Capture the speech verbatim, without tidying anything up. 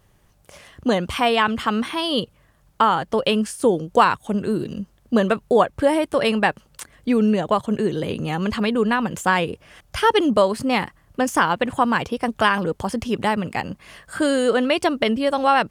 เหมือนพยายามทำให้เอ่อตัวเองสูงกว่าคนอื่นเหมือนแบบอวดเพื่อให้ตัวเองแบบอยู่เหนือกว่าคนอื่นอะไรอย่างเงี้ยมันทำให้ดูหน้าหมั่นไส้ถ้าเป็น boast เนี่ยมันสามารถเป็นความหมายที่กลางๆหรือ positive ได้เหมือนกันคือมันไม่จำเป็นที่จะต้องว่าแบบ